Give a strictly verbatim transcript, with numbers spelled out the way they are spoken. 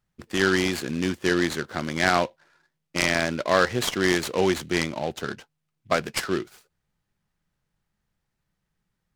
theories and new theories are coming out, and our history is always being altered by the truth.